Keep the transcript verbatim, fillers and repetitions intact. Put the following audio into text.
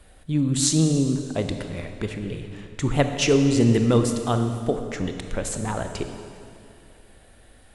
You seem, I declare bitterly, to have chosen the most unfortunate personality.